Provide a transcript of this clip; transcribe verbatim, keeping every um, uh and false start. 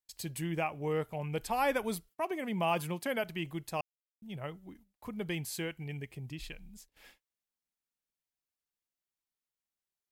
to do that work on the tyre that was probably going to be marginal. Turned out to be a good tyre. You know, we couldn't have been certain in the conditions.